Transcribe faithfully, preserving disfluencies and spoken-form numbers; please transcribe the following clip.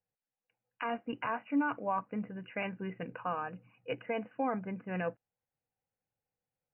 As the astronaut walked into the translucent pod, it transformed into an opaque